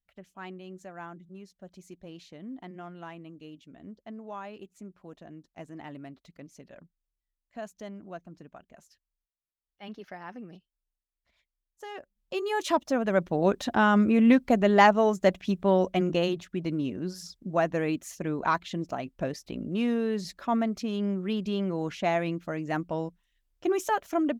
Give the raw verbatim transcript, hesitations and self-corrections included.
kind of findings around news participation and online engagement and why it's important as an element to consider. Kirsten, welcome to the podcast. Thank you for having me. So in your chapter of the report, um, you look at the levels that people engage with the news, whether it's through actions like posting news, commenting, reading, or sharing, for example. Can we start from the